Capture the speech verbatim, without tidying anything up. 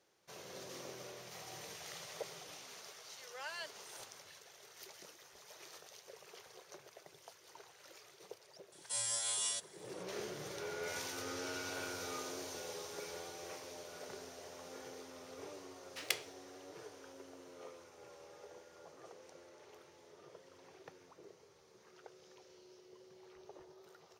She runs.